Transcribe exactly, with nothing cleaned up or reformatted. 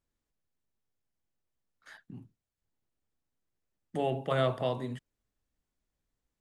Bu bayağı pahalıymış.